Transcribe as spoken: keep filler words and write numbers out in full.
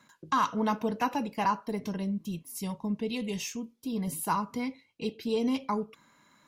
Ha una portata di carattere torrentizio, con periodi asciutti in estate e piene autunno.